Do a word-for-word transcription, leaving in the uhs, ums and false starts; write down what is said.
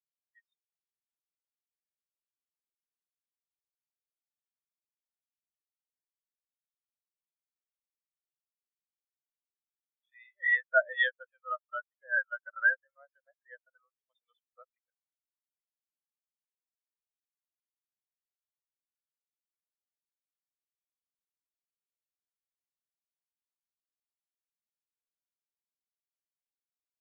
Sí, ella está, ella está haciendo las prácticas, la carrera ya tiene nueve semestres y ya está en el último haciendo sus prácticas.